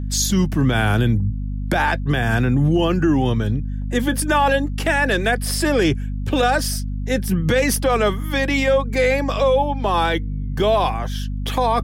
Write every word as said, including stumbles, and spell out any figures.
Superman and Batman and Wonder Woman. If it's not in canon, that's silly. Plus, it's based on a video game? Oh my gosh. Talk